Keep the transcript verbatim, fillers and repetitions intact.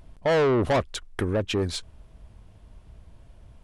Oh, what grudges!